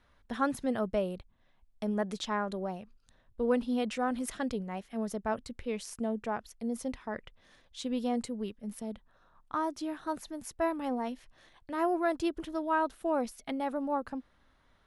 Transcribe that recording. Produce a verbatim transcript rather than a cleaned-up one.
The huntsman obeyed, and led the child away. But when he had drawn his hunting knife and was about to pierce Snowdrop's innocent heart, she began to weep and said, "Ah, dear huntsman, spare my life, and I will run deep into the wild forest and never more come."